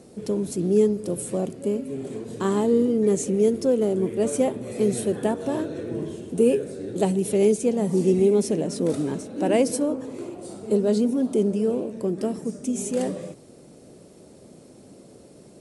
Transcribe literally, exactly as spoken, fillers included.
Un cimiento fuerte al nacimiento de la democracia en su etapa de las diferencias las dirimimos en las urnas. Para eso el vallismo entendió con toda justicia